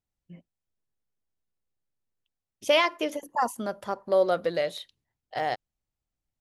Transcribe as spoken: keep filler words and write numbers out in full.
Şey aktivitesi de aslında tatlı olabilir.